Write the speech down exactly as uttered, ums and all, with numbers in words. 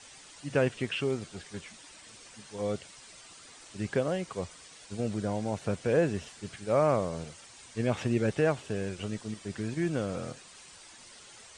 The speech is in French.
Si t'arrive quelque chose, parce que tu, tu vois, tu fais des conneries, quoi. Mais bon, au bout d'un moment, ça pèse, et si t'es plus là, euh, les mères célibataires, c'est, j'en ai connu quelques-unes. euh,